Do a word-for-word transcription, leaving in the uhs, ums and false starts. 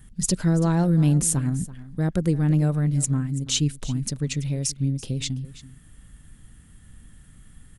Mister Carlyle remained silent, rapidly running over in his mind the chief points of Richard Hare's communication.